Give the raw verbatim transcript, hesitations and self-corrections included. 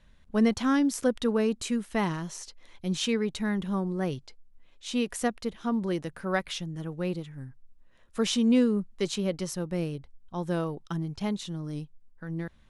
When the time slipped away too fast and she returned home late, she accepted humbly the correction that awaited her, for she knew that she had disobeyed, although unintentionally, her nurse.